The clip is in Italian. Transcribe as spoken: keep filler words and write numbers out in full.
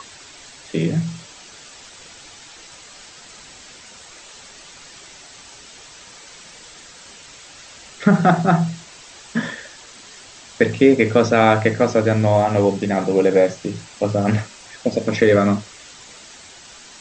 Sì. Perché? Che cosa, che cosa ti hanno, hanno combinato quelle pesti? Cosa, cosa facevano?